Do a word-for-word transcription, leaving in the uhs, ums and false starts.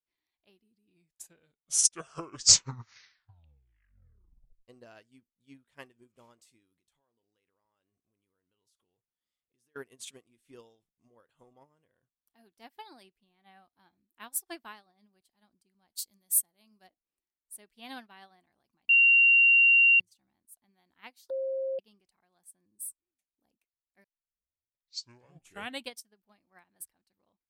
A D D to start. And uh, you you kind of moved on to guitar a little later on when you were in middle school. Is there an instrument you feel more at home on, or? Oh, definitely piano. Um, I also play violin, which I don't do much in this setting, but so piano and violin are like my instruments. And then I actually taking guitar lessons, like, or so, okay. I'm trying to get to the point where I'm as comfortable.